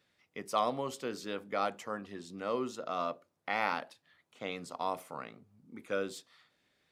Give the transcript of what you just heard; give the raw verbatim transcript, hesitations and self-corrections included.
It's almost as if God turned his nose up at Cain's offering, because